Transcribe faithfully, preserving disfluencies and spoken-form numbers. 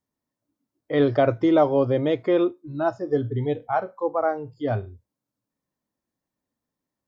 El cartílago de Meckel nace del primer arco branquial.